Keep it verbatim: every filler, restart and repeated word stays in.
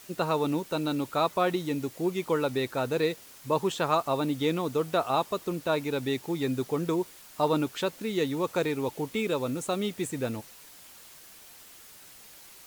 ಅಂತಹವನು ತನ್ನನ್ನು ಕಾಪಾಡಿ ಎಂದು ಕೂಗಿಕೊಳ್ಳಬೇಕಾದರೆ ಬಹುಶಃ ಅವನಿಗೇನೋ ದೊಡ್ಡ ಆಪತ್ತುಂಟಾಗಿರಬೇಕು ಎಂದುಕೊಂಡು ಅವನು ಕ್ಷತ್ರಿಯ ಯುವಕರಿರುವ ಕುಟೀರವನ್ನು ಸಮೀಪಿಸಿದನು.